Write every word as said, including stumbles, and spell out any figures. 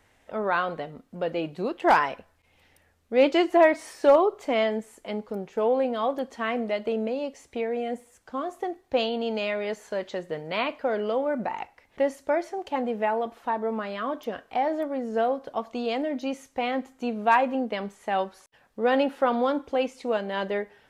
around them, but they do try. Rigids are so tense and controlling all the time that they may experience constant pain in areas such as the neck or lower back. This person can develop fibromyalgia as a result of the energy spent dividing themselves, running from one place to another,